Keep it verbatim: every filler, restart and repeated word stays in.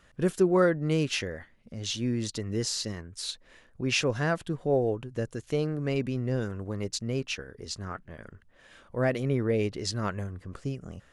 But if the word nature is used in this sense, we shall have to hold that the thing may be known when its nature is not known, or at any rate is not known completely.